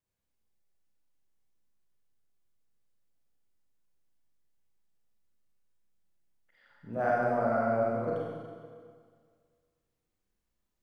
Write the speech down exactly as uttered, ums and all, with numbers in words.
لا انا ما ما كنت.